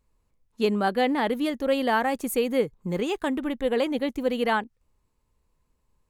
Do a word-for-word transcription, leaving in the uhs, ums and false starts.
என் மகன் அறிவியல் துறையில் ஆராய்ச்சி செய்து நிறைய கண்டுபிடிப்புகளை நிகழ்த்தி வருகிறான்.